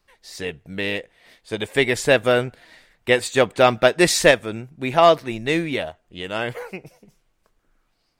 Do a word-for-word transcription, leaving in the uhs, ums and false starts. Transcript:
Submit. So the figure seven gets the job done. But this seven, we hardly knew you, you know.